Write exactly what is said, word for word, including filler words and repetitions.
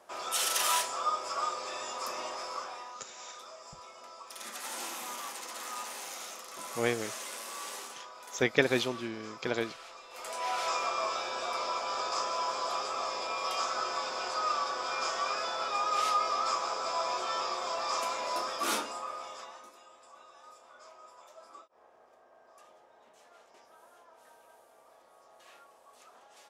Oui, oui. C'est quelle région du... Quelle région?